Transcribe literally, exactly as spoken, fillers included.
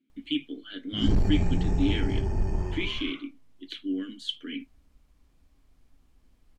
and people had long frequented the area, appreciating its warm spring.